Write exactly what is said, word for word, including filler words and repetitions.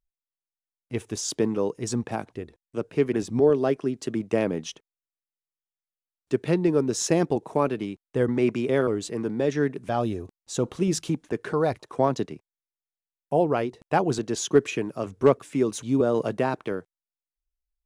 If the spindle is impacted, the pivot is more likely to be damaged. Depending on the sample quantity, there may be errors in the measured value, so please keep the correct quantity. Alright, that was a description of Brookfield's U L adapter.